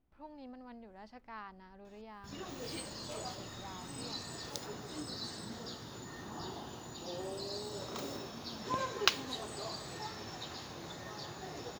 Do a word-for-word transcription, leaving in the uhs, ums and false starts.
พรุ่งนี้มันวันหยุดราชการนะรู้หรือยังยาวที่